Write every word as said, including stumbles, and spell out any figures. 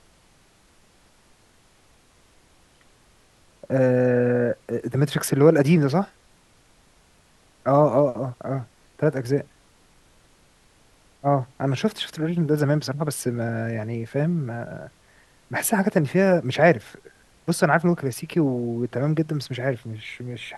آه ذا ماتريكس اللي هو القديم ده، صح؟ اه اه اه اه ثلاث اجزاء. اه انا شفت شفت الاوريجن ده زمان بصراحه، بس ما يعني فاهم، ما- بحسها حاجه ان فيها مش عارف. بص انا عارف ان هو كلاسيكي وتمام جدا، بس مش عارف، مش مش